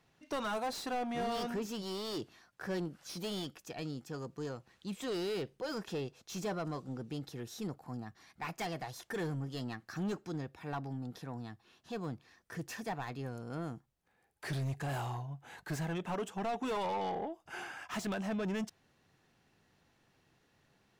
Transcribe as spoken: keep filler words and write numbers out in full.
있던 아가씨라면 그 시기 그 주댕이 아니 저거 뭐요 입술 뻘겋게 쥐잡아 먹은 그 맹키를 희놓고 그냥 낯짝에다 희끄러움하게 그냥 강력분을 발라본 맹키로 그냥 해본 그 처자 말이여. 그러니까요. 그 사람이 바로 저라고요. 하지만 할머니는